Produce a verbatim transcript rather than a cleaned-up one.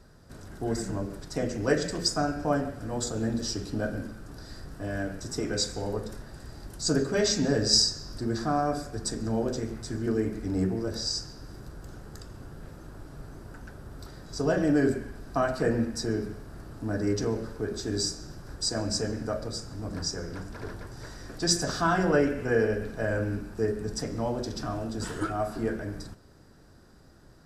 both from a potential legislative standpoint and also an industry commitment uh, to take this forward. So the question is, do we have the technology to really enable this? So let me move back into my day job, which is selling semiconductors. I'm not going to sell anything. Just to highlight the, um, the, the technology challenges that we have here. And